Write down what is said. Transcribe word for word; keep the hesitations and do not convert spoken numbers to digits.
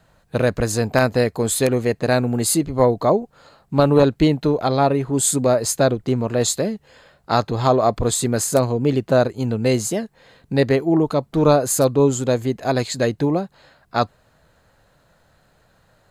Representante Conselho Veterano Município Baucau, Manuel Pinto Alari Husuba, Estado Timor-Leste, atu halo aproximação militar Indonésia, nebe ulu captura saudoso David Alex Daitula,